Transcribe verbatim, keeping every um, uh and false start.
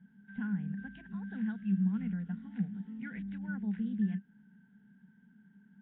time, but can also help you monitor the home, your adorable baby, and